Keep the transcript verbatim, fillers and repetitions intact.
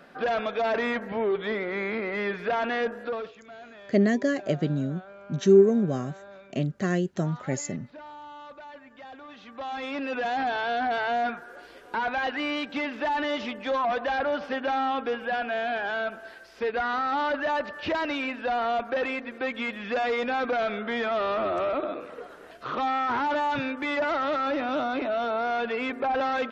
Kanaga Avenue, Jurong Wharf and Tai Tong Crescent.